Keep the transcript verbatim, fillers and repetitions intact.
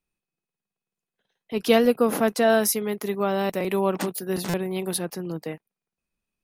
Ekialdeko fatxada asimetrikoa da eta hiru gorputz desberdinek osatzen dute.